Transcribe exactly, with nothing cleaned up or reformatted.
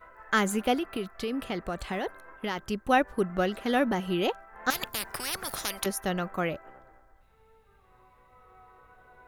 আজিকালি কৃত্ৰিম খেলপথাৰত ৰাতিপুৱাৰ ফুটবল খেলৰ বাহিৰে আন একোৱেই মোক সন্তুষ্ট নকৰে।